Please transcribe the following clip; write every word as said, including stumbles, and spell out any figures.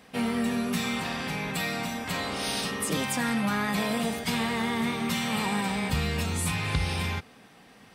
Teton water pass.